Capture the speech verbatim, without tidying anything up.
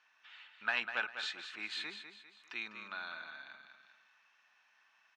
να υπερψηφίσει την